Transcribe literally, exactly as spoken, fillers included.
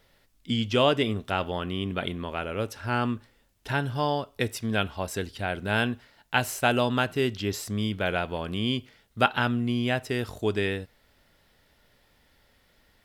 ایجاد این قوانین و این مقررات هم تنها اطمینان حاصل کردن از سلامت جسمی و روانی و امنیت خود